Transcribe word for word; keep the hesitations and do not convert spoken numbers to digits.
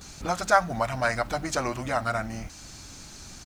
แล้วจะจ้างผมมาทำไมครับถ้าพี่จะรู้ทุกอย่างขนาดนี้